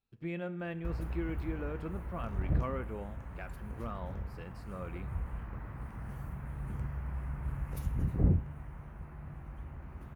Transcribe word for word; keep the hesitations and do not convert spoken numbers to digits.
There's been a manual security alert on the primary corridor, Captain Growl said slowly.